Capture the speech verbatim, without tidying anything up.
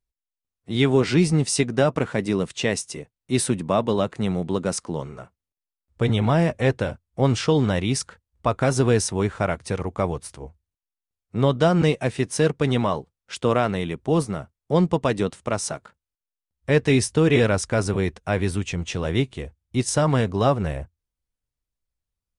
Его жизнь всегда проходила в части, и судьба была к нему благосклонна. Понимая это, он шел на риск, показывая свой характер руководству. Но данный офицер понимал, что рано или поздно он попадет в просак. Эта история рассказывает о везучем человеке, и самое главное,